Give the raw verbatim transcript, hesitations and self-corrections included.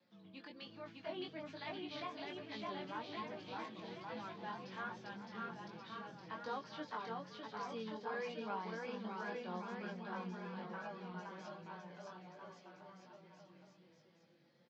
You could meet your favorite celebrity and delight at Dogstra's after seeing a worrying rise in number of dogs being found.